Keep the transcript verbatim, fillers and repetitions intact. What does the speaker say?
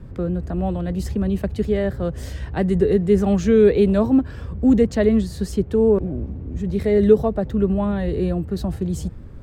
notamment dans l'industrie manufacturière, a des, des enjeux énormes ou des challenges sociétaux où, je dirais, l'Europe à tout le moins, et on peut s'en féliciter.